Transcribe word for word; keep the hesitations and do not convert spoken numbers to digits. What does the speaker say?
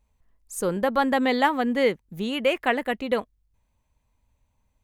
சொந்த பந்தமெல்லாம் வந்து வீடே களை கட்டிடும்.